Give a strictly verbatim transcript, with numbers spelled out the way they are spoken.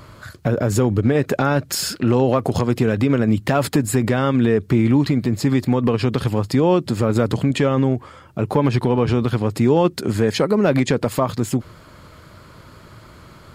אז זהו, באמת את לא רק כוכבת ילדים, אלא ניתבת את זה גם לפעילות אינטנסיבית מאוד ברשתות החברתיות, ועל זה התוכנית שלנו על כל מה שקורה ברשתות החברתיות, ואפשר גם להגיד שאת הפכת לסוג